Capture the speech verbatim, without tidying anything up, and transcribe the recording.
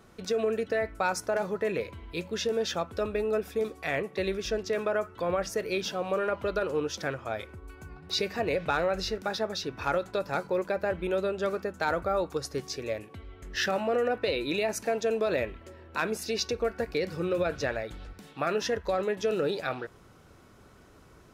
ঐতিহ্যমণ্ডিত এক পাঁচতারা হোটেলে একুশে মে সপ্তম Bengal film and television chamber of কমার্সের এই সম্মাননা প্রদান অনুষ্ঠান হয়। সেখানে বাংলাদেশের পাশাপাশি ভারত তথা কলকাতার বিনোদন জগতের তারকাও উপস্থিত ছিলেন। সম্মাননা পেয়ে ইলিয়াস কাঞ্চন বলেন, আমি সৃষ্টিকর্তাকে ধন্যবাদ জানাই, মানুষের কর্মের জন্যই আমরা